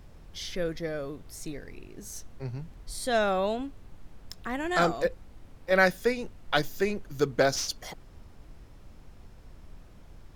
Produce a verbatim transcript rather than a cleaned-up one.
shoujo series. Mm-hmm. So, I don't know. Um, and I think I think the best part